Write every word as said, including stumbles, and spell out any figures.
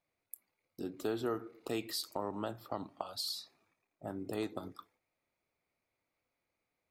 The desert takes our men from us, and they don't.